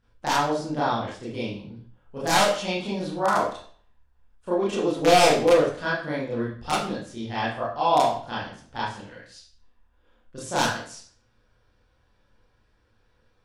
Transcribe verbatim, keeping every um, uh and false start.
thousand dollars to gain, without changing his route, for which it was well worth conquering the repugnance he had for all kinds of passengers. Besides,